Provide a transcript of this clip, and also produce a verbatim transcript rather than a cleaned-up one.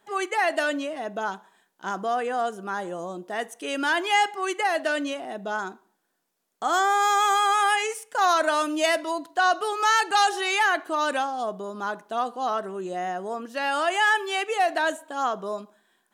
pójdę do nieba, a bojo z mająteckim, a nie pójdę do nieba. Oj, skoro mnie Bóg to ma gorzy jak chorobą, a kto choruje, umrze, o ja mnie bieda z tobą.